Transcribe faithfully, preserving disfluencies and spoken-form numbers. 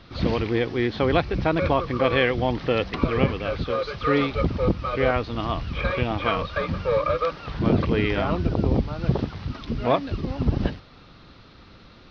So what did we, we so we left at ten o'clock and got here at one thirty. So remember that. So it's three three hours and a half, three and a half hours. Mostly. Um, what?